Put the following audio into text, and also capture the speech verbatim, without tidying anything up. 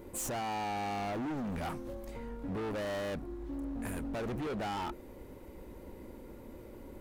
lunga, dove eh, Padre Pio dà